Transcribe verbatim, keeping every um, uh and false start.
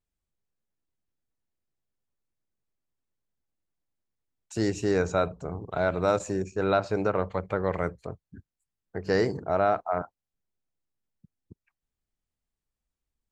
Sí, sí, exacto. La verdad, sí, sí es la opción de respuesta correcta. Ok, ahora, ah,